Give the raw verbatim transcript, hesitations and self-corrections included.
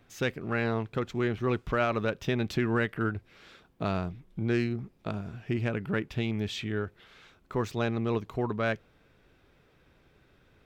second round. Coach Williams really proud of that ten and two record. Uh, knew uh, he had a great team this year. Of course, landing in the middle of the quarterback.